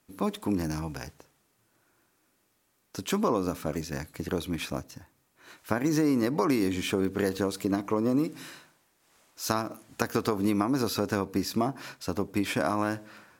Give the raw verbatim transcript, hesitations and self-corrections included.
Poď ku mne na obed. To čo bolo za farizeja, keď rozmýšľate? Farizei neboli Ježišovi priateľsky naklonení, sa, takto to vnímame zo Svätého písma, sa to píše, ale